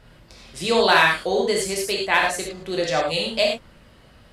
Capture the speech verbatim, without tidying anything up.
Violar ou desrespeitar a sepultura de alguém é